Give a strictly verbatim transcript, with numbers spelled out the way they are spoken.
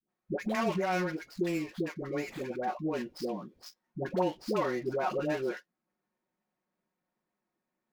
Macau drivers exchanged information about twin storms. They told stories about whatever